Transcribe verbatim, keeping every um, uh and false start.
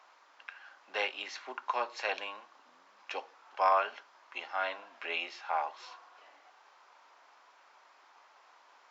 There is food court selling Jokbal behind Bray's house.